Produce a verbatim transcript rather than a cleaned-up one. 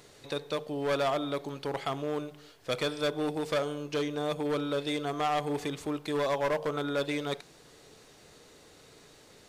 تتقوا ولعلكم ترحمون فكذبوه فأنجيناه والذين معه في الفلك وأغرقنا الذين